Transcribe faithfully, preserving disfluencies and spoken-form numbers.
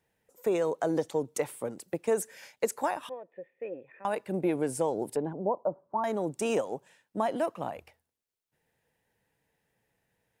feel a little different, because it's quite hard to see how it can be resolved and what a final deal might look like.